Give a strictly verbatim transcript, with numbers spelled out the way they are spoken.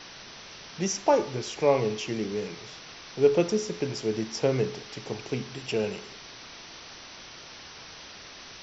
Despite the strong and chilly winds, the participants were determined to complete the journey.